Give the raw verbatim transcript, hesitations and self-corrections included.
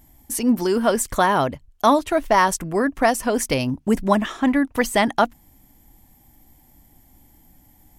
Using Bluehost Cloud, ultra-fast WordPress hosting with one hundred percent up.